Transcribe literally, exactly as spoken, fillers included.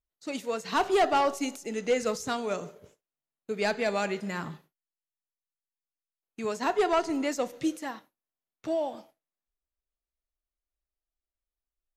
So if he was happy about it in the days of Samuel, he'll be happy about it now. He was happy about it in the days of Peter, Paul.